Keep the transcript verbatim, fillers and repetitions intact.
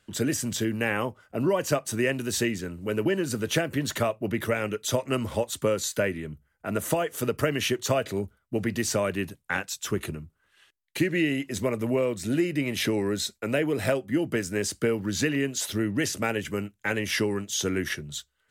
to listen to now and right up to the end of the season, when the winners of the Champions Cup will be crowned at Tottenham Hotspur Stadium and the fight for the Premiership title will be decided at Twickenham. Q B E is one of the world's leading insurers, and they will help your business build resilience through risk management and insurance solutions.